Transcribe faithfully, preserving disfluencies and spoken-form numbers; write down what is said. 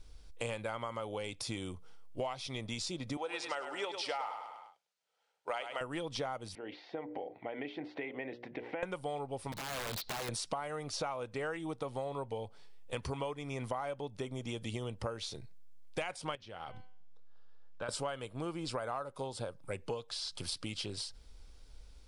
And I'm on my way to Washington, D C to do what is my real job, right? My real job is very simple. My mission statement is to defend the vulnerable from violence by inspiring solidarity with the vulnerable and promoting the inviolable dignity of the human person. That's my job. That's why I make movies, write articles, have, write books, give speeches.